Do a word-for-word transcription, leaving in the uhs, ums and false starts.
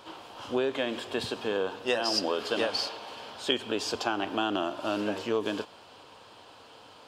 we're going to disappear yes. downwards in yes. a suitably satanic manner, and okay. you're going to